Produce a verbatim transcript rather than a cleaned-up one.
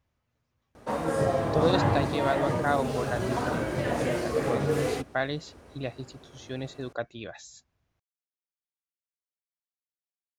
Todo está llevado a cabo por las diferentes delegaciones municipales y las instituciones educativas.